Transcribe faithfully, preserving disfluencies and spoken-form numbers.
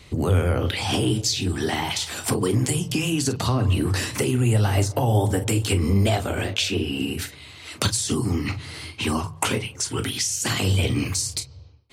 World hates you, Lash, for when they gaze upon you, they realize all that they can never achieve. But soon, your critics will be silenced.